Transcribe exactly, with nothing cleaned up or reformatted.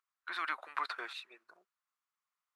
그래서 우리가 공부를 더 열심히 했나?